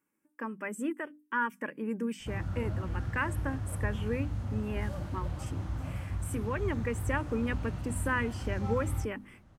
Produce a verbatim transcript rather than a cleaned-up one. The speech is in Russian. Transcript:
композитор, автор и ведущая этого подкаста «Скажи, не молчи». Сегодня в гостях у меня потрясающая гостья